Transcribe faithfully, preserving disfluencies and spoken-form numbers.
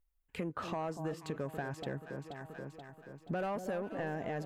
can cause this to go faster. But also, uh, as